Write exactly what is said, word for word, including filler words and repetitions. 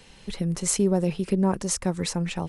him to see whether he could not discover some shelter.